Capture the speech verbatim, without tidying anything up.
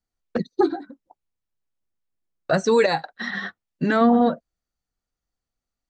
Basura. No,